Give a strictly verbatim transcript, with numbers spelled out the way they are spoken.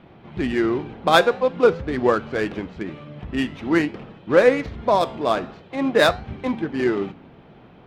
to you by the Publicity Works Agency. Each week, Ray spotlights in-depth interviews